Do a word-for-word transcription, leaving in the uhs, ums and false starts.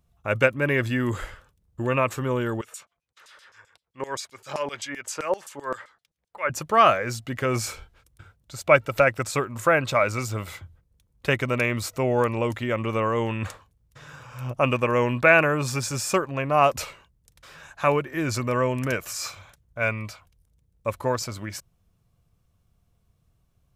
I bet many of you who are not familiar with Norse mythology itself were quite surprised because, despite the fact that certain franchises have taken the names Thor and Loki under their own under their own banners, this is certainly not how it is in their own myths. And, of course, as we